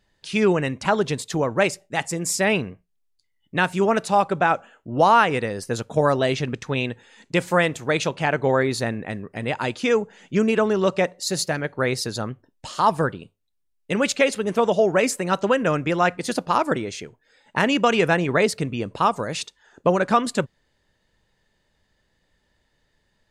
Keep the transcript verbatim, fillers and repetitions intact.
Q and intelligence to a race. That's insane. Now, if you want to talk about why it is there's a correlation between different racial categories and, and, and I Q, you need only look at systemic racism, poverty, in which case we can throw the whole race thing out the window and be like, it's just a poverty issue. Anybody of any race can be impoverished. But when it comes to